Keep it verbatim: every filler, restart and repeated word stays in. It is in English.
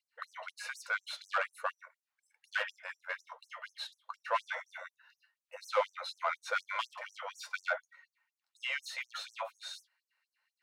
fluid systems straight from creating individual fluids to controlling them. In so instance, uh, molecules that uh, use yourselves